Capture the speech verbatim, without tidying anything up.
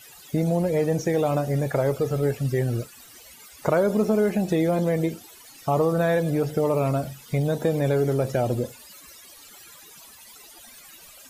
ഈ മൂന്ന് ഏജൻസികളാണ് ഇന്ന് ക്രയോ പ്രിസർവേഷൻ ചെയ്യുന്നത്. ക്രയോ പ്രിസർവേഷൻ ചെയ്യുവാൻ വേണ്ടി അറുപതിനായിരം യു എസ് ഡോളറാണ് ഇന്നത്തെ നിലവിലുള്ള ചാർജ്.